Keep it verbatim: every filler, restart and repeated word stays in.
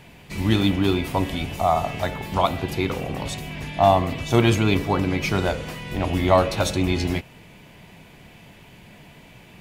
really, really funky, uh, like rotten potato almost. Um, so it is really important to make sure that, you know, we are testing these and making